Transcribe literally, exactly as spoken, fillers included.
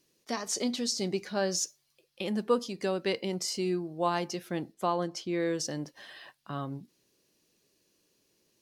That's interesting because in the book you go a bit into why different volunteers and um,